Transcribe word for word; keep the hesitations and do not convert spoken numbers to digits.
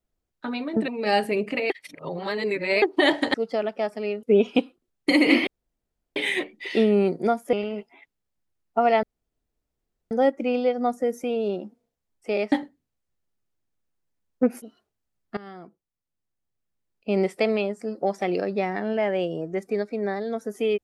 A mí me, entre- me hacen creer o un man en idea. Escuchar la que va a salir, sí. Y no sé, hablando de thriller, no sé si, si es ah, en este mes o salió ya la de Destino Final, no sé si